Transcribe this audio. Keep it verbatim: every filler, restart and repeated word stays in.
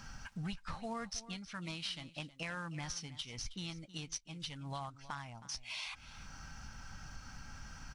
records information and error messages in its engine log files.